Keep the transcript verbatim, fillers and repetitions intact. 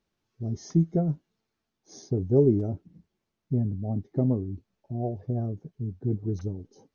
Waseca, Sevilla and Montgomery all have a good result.